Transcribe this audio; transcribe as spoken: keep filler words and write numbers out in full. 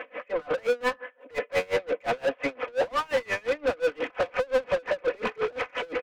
de P M, Canal cinco. Ay, venga, los dictadores,